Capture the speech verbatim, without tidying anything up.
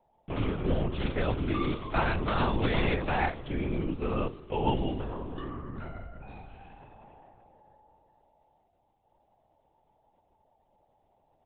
Won't you help me find my way back to the fold?